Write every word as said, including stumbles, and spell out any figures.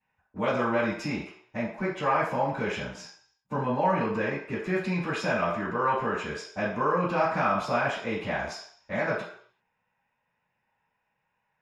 weather-ready teak, and quick-dry foam cushions. For Memorial Day, get fifteen percent off your Burrow purchase at burrow dot com slash A cast and a